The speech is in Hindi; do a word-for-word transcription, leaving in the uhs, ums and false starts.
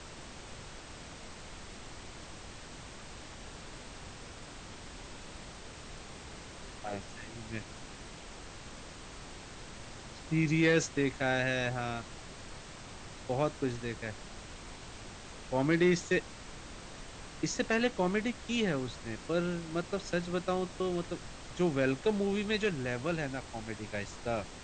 हाँ, सही में सीरियस देखा है, हाँ। बहुत कुछ देखा है। कॉमेडी इससे इससे पहले कॉमेडी की है उसने, पर मतलब सच बताऊं तो मतलब जो वेलकम मूवी में जो लेवल है ना कॉमेडी का इसका,